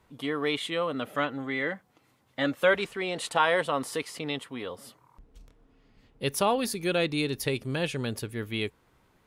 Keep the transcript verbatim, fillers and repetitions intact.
gear ratio in the front and rear, and thirty-three inch tires on sixteen inch wheels. It's always a good idea to take measurements of your vehicle.